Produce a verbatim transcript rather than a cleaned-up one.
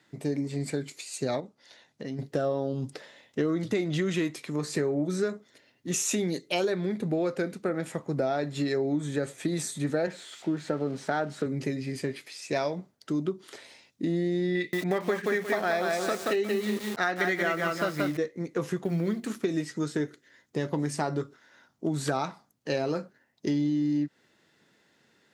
inteligência artificial. Então, eu entendi o jeito que você usa. E sim, ela é muito boa tanto para minha faculdade, eu uso, já fiz diversos cursos avançados sobre inteligência artificial, tudo. E uma coisa que eu tenho que falar, ela só tende a agregar na nossa vida. Eu fico muito feliz que você tenha começado a usar ela. E